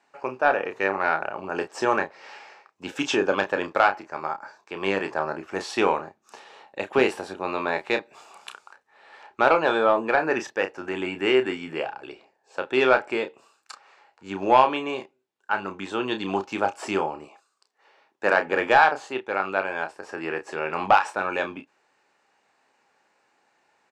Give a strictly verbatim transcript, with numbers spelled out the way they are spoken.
raccontare che è una, una lezione difficile da mettere in pratica, ma che merita una riflessione, è questa secondo me, che Marrone aveva un grande rispetto delle idee e degli ideali, sapeva che gli uomini hanno bisogno di motivazioni per aggregarsi e per andare nella stessa direzione, non bastano le ambizioni.